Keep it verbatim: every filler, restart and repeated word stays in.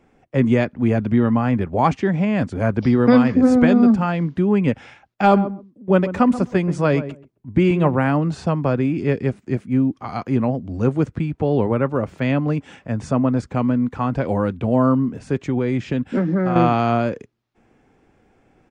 And yet we had to be reminded, wash your hands. We had to be reminded, mm-hmm. spend the time doing it. Um, when it comes to things like being around somebody, if if you uh, you know live with people or whatever, a family, and someone has come in contact, or a dorm situation, mm-hmm. uh,